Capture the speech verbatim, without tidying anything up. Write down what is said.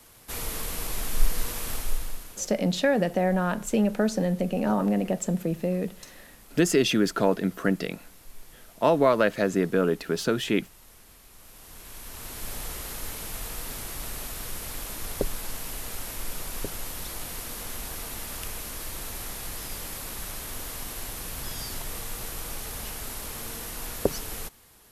To ensure that they're not seeing a person and thinking, oh, I'm going to get some free food. This issue is called imprinting. All wildlife has the ability to associate